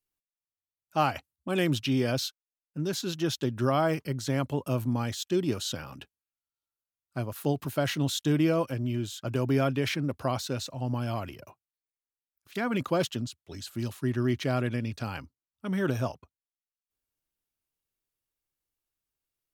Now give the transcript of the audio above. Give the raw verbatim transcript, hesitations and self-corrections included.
Hi, my name's G S, and this is just a dry example of my studio sound. I have a full professional studio and use Adobe Audition to process all my audio. If you have any questions, please feel free to reach out at any time. I'm here to help.